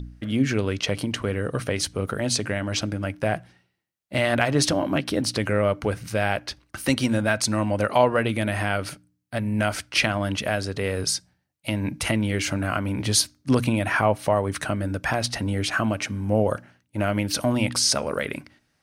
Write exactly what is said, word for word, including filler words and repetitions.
usually checking Twitter or Facebook or Instagram or something like that. And I just don't want my kids to grow up with that, thinking that that's normal. They're already going to have enough challenge as it is in ten years from now. I mean, just looking at how far we've come in the past ten years, how much more, you know, I mean, it's only accelerating.